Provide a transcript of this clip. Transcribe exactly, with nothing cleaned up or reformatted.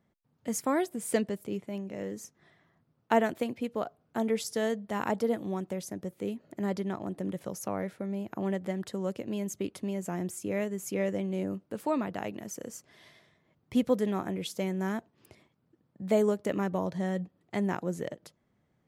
As far as the sympathy thing goes, I don't think people understood that I didn't want their sympathy, and I did not want them to feel sorry for me. I wanted them to look at me and speak to me as I am Sierra, the Sierra they knew before my diagnosis. People did not understand that. They looked at my bald head, and that was it.